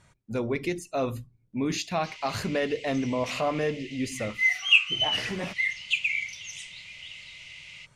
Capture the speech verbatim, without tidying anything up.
The wickets of Mushtaq Ahmed and Mohammad Yusuf.